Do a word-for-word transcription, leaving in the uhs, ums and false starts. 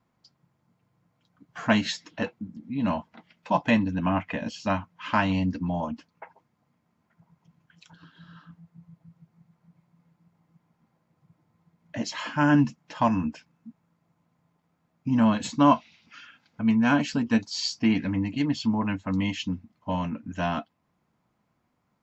priced at, you know, top end of the market. This is a high-end mod. It's hand turned. You know, it's not, I mean, they actually did state, I mean, they gave me some more information on that